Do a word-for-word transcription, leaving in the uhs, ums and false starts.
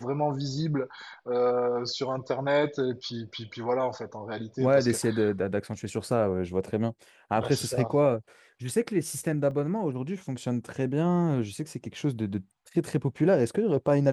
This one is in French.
vraiment visible euh, sur Internet. Et puis, puis, puis voilà, en fait, en réalité. Ouais, d'essayer que... de, d'accentuer sur ça, ouais, je vois très bien. Après, ouais, ce serait ça. quoi? Je sais que les systèmes d'abonnement aujourd'hui fonctionnent très bien. Je sais que c'est quelque chose de, de très, très populaire. Est-ce qu'il n'y aurait pas une